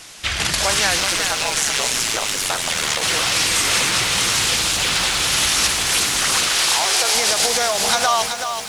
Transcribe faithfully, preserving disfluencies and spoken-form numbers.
关键还是这个他们始终是表示三百的手段。好，正面的部队我们看到。看到